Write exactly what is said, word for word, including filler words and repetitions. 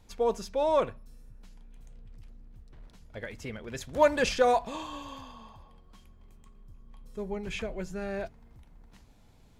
Spore to spawn. I got your teammate with this wonder shot. The wonder shot was there.